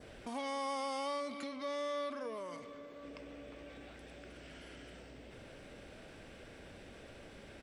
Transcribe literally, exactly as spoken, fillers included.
أكبر.